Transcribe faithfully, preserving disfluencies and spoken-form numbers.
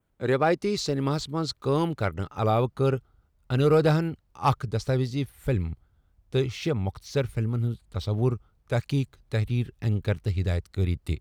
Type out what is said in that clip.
رٮ۪وٲیتی سیٚنِماہس منٛز کٲم کرنہٕ علاوٕ کٔر انیرودھاہن اکھ دستاویزی فِلم تہٕ شےٚ مختصر فلمن ہُنٛد تصوُر، تحقیق، تحریر، اینکر تہٕ ہدایت کٲری تہِ۔